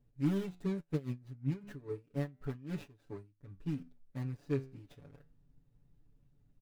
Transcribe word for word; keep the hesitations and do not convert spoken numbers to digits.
These two things mutually and perniciously compete and assist each other.